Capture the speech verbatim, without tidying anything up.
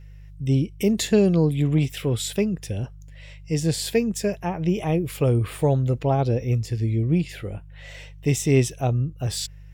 The internal urethral sphincter is the sphincter at the outflow from the bladder into the urethra. This is um, a